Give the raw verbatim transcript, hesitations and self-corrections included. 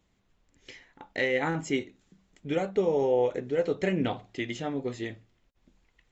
Eh, anzi, durato, è durato tre notti, diciamo così.